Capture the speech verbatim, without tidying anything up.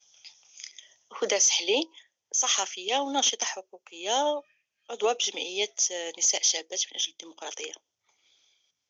هدى سحلي صحفية وناشطة حقوقية، عضوة بجمعية نساء شابات من أجل الديمقراطية.